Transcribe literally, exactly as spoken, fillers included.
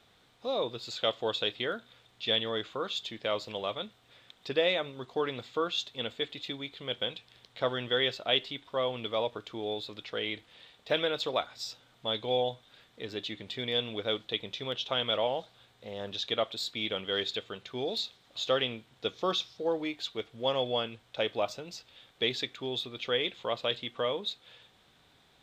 Hello, this is Scott Forsyth here, January first, two thousand eleven. Today I'm recording the first in a fifty-two week commitment covering various I T Pro and developer tools of the trade, ten minutes or less. My goal is that you can tune in without taking too much time at all and just get up to speed on various different tools. Starting the first four weeks with one oh one type lessons, basic tools of the trade for us I T pros.